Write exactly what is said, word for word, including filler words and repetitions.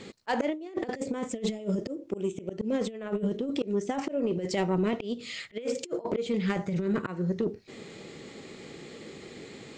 આ દરમિયાન અકસ્માત સર્જાયો હતો। પોલીસે વધુમાં જણાવ્યું હતું કે મુસાફરોને બચાવવા માટે રેસ્ક્યુ ઓપરેશન હાથ ધરવામાં આવ્યું હતું।